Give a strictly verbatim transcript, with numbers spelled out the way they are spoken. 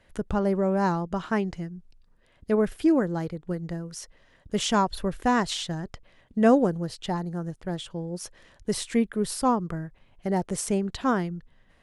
the Palais Royal behind him. There were fewer lighted windows. The shops were fast shut. No one was chatting on the thresholds. The street grew somber, and at the same time